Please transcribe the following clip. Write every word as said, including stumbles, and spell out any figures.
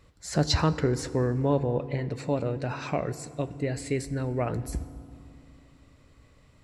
Such hunters were mobile and followed the herds on their seasonal rounds.